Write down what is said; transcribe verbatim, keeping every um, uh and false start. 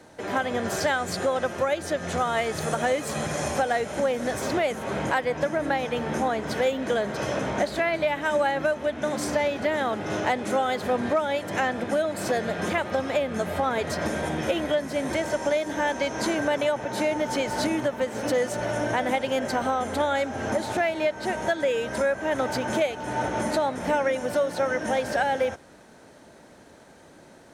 Cunningham South scored a brace of tries for the host, fellow Gwyn Smith added the remaining points for England. Australia, however, would not stay down, and tries from Wright and Wilson kept them in the fight. England's indiscipline handed too many opportunities to the visitors, and heading into half-time, Australia took the lead through a penalty kick. Tom Curry was also replaced early